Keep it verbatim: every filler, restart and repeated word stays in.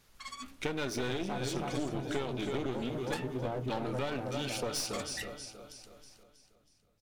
Canazei se trouve au cœur des Dolomites, dans le Val di Fassa.